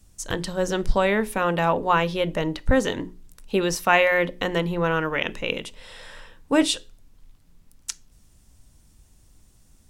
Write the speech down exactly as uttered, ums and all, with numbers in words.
until his employer found out why he had been to prison. He was fired, and then he went on a rampage, which